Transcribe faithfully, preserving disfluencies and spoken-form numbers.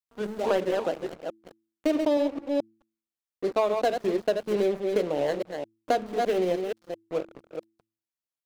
Like this, like this. Simple. We call them substitutes. Substitute means Finland. Substitute means